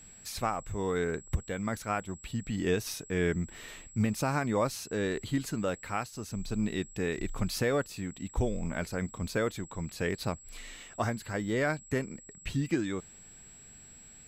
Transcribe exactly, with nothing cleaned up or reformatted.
svar på, øh, på Danmarks Radio P B S. Øh, men så har han jo også øh, hele tiden været castet som sådan et, øh, et konservativt ikon, altså en konservativ kommentator. Og hans karriere, den peakede jo